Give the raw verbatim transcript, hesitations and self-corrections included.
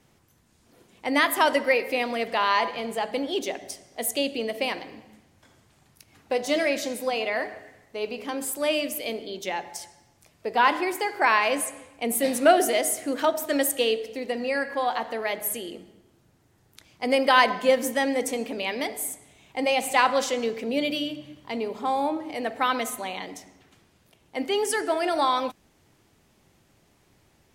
And that's how the great family of God ends up in Egypt, escaping the famine. But generations later, they become slaves in Egypt. But God hears their cries and sends Moses, who helps them escape through the miracle at the Red Sea. And then God gives them the Ten Commandments, and they establish a new community, a new home in the Promised Land. And things are going along